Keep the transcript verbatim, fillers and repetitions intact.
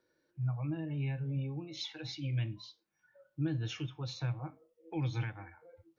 neɣ ma ara yaru yiwen isefra s yiman-is. Ma d acu-t wassaɣ-a ur ẓriɣ ara.